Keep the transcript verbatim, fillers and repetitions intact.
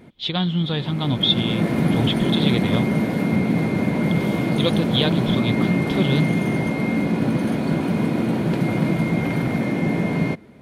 시간 순서에 상관없이 조금씩 펼쳐지게 돼요. 이렇듯 이야기 구성의 큰 틀은